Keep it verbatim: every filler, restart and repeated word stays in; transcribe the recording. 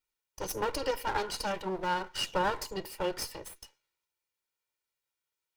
Das Motto der Veranstaltung war „Sport mit Volksfest“.